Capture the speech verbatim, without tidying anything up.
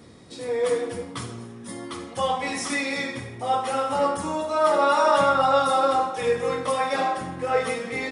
Mamisi, akana tuda, te doi maia, ca